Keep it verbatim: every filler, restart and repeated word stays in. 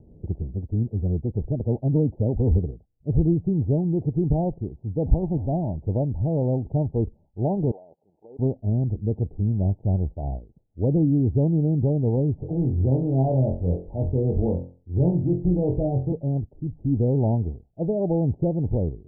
Nicotine is an addictive chemical under H L prohibited. Introducing Zone Nicotine Pouches is the perfect balance of unparalleled comfort, longer-lasting flavor, and nicotine that satisfies. Whether you're zoning in during the race or zoning out after a tough day of work, Zone gets you there faster and keeps you there longer. Available in seven flavors.